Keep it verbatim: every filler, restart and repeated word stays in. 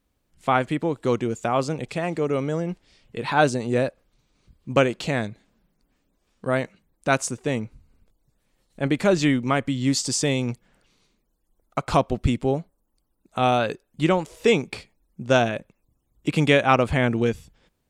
five people, go to a thousand. It can go to a million. It hasn't yet, but it can, right? That's the thing. And because you might be used to seeing a couple people, uh, you don't think that it can get out of hand with